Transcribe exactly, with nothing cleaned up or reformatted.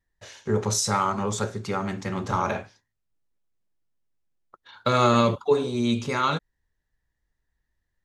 lo possa, non lo so, effettivamente notare. Eh, poi che altro?